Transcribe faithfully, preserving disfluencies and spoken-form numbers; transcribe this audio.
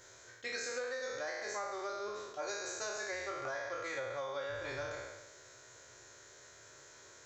ठीक है। सिमिलरली अगर ब्लैक के साथ होगा तो अगर इस तरह से कहीं पर ब्लैक पर कहीं रखा होगा या फिर इधर